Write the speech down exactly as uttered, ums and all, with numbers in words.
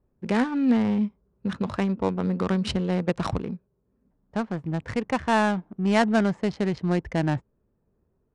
גם אנחנו חיים פה במגורים של בית החולים. טוב, אז נתחיל ככה מיד בנושא שלשמו התכנסת.